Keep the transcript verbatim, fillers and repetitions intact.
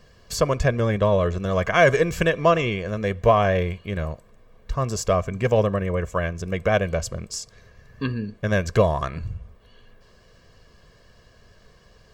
someone ten million dollars and they're like, I have infinite money. And then they buy, you know, tons of stuff and give all their money away to friends and make bad investments. Mm-hmm. And then it's gone.